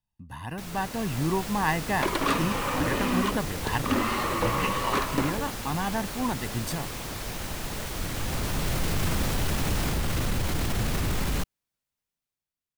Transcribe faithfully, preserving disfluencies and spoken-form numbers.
भारतबाट युरोपमा आएका केही पर्यटकहरूको व्यवहार निकै अप्रिय र अनादरपूर्ण देखिन्छ।